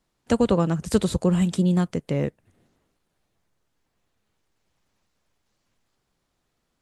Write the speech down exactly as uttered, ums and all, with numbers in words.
たことがなくて、ちょっとそこら辺気になってて。